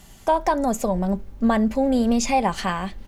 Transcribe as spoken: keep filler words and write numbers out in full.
ก็กำหนดส่งมันมันพรุ่งนี้ไม่ใช่เหรอคะ